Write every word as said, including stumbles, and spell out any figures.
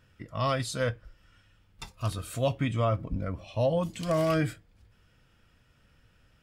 The ISA has a floppy drive but no hard drive.